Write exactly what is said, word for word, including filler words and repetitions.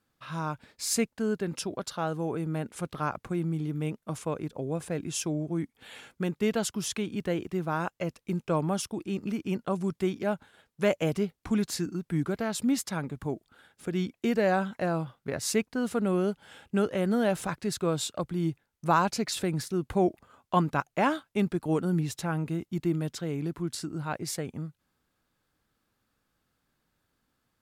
har sigtet den toogtredive-årige mand for drab på Emilie Meng og for et overfald i Sorø. Men det, der skulle ske i dag, det var, at en dommer skulle egentlig ind og vurdere, hvad er det, politiet bygger deres mistanke på. Fordi et er at være sigtet for noget, noget andet er faktisk også at blive varetægtsfængslet på, om der er en begrundet mistanke i det materiale, politiet har i sagen.